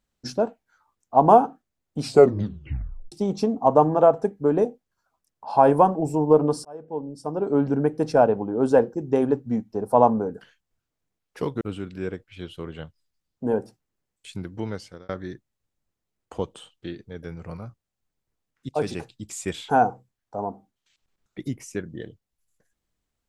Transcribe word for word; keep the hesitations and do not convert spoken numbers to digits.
Ama işler bittiği için adamlar artık böyle hayvan uzuvlarına sahip olan insanları öldürmekte çare buluyor. Özellikle devlet büyükleri falan böyle. Çok özür dileyerek bir şey soracağım. Evet. Şimdi bu mesela bir pot, bir ne denir ona? İçecek, Açık. iksir. Ha, tamam. Bir iksir diyelim.